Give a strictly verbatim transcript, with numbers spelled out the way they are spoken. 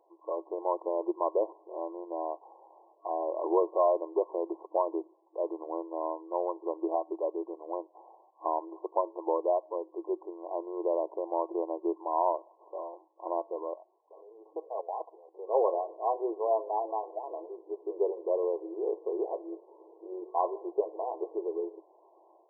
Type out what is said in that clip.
So I came out there and did my best. You know what I mean? Uh, I, I worked hard. I'm definitely disappointed I didn't win. Um, no one's going to be happy that they didn't win. Um, disappointed about that, but the good thing, I knew that I came out there and I gave my all. So I'm happy about it. You sit there watching it. You know what? Andre's ran nine nine one, and he's just been getting better every year. So yeah, you, you obviously think, man, this is a race.